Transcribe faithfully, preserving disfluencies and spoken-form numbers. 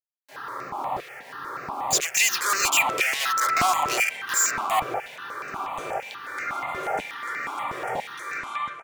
Смотреть игровой чемпионат.